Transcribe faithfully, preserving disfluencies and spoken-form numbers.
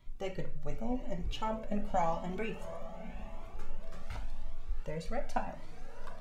They could wiggle and chomp and crawl and breathe. There's Reptile.